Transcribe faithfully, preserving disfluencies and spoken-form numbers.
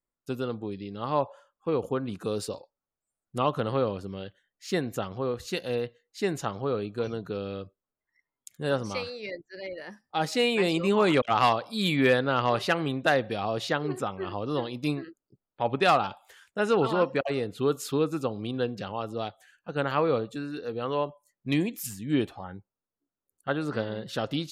这真的不一定。然后会有婚礼歌手，然后可能会有什么县长，会有现呃现场会有一个那个那叫什么县议员之类的啊，县议员一定会有啦哈，议员啊哈，乡民代表、乡长啊哈，这种一定跑不掉啦。但是我说的表演，除了除了这种名人讲话之外，他可能还会有就是呃，比方说女子乐团，他就是可能小提